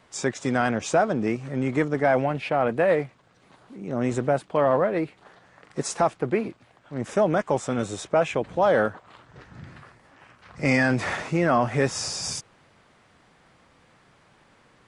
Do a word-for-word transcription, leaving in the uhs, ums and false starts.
sixty-nine or seventy, and you give the guy one shot a day, you know, and he's the best player already, it's tough to beat. I mean, Phil Mickelson is a special player, and, you know, his